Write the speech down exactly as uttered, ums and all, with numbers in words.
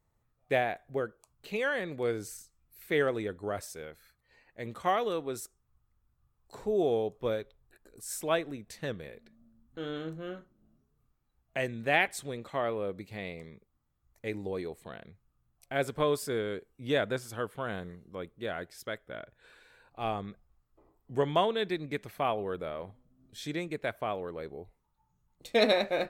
that where Karen was fairly aggressive and Carla was cool but slightly timid. Mm-hmm. And that's when Carla became a loyal friend. As opposed to, yeah, this is her friend. Like, yeah, I expect that. Um, Ramona didn't get the follower, though. She didn't get that follower label.